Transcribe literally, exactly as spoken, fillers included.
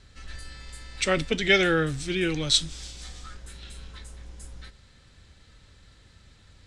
Tried to put together a video lesson.